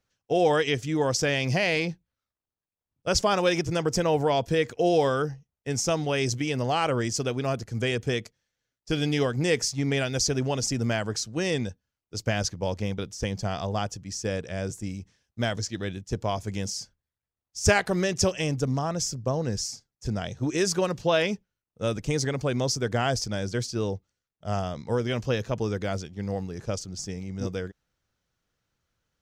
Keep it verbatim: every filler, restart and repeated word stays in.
Or if you are saying, hey, let's find a way to get the number ten overall pick, or in some ways be in the lottery so that we don't have to convey a pick to the New York Knicks, you may not necessarily want to see the Mavericks win this basketball game, but at the same time, a lot to be said as the Mavericks get ready to tip off against Sacramento and Domantas Sabonis tonight, who is going to play. Uh, the Kings are going to play most of their guys tonight as they're still, um, or they're going to play a couple of their guys that you're normally accustomed to seeing, even though they're